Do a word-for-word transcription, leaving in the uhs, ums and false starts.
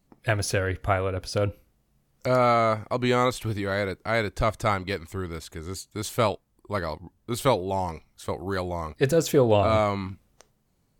Emissary pilot episode? Uh, I'll be honest with you. I had a I had a tough time getting through this because this this felt like a this felt long. This felt real long. It does feel long. Um,